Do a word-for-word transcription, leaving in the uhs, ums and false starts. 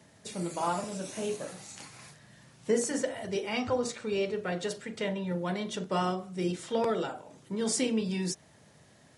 From the bottom of the paper. This is, the ankle is created by just pretending you're one inch above the floor level. And you'll see me use